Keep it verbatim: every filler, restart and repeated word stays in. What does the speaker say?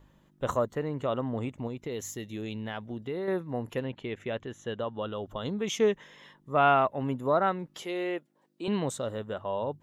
به خاطر اینکه حالا محیط محیط استودیویی نبوده ممکنه کیفیت صدا بالا و پایین بشه و امیدوارم که این مصاحبه ها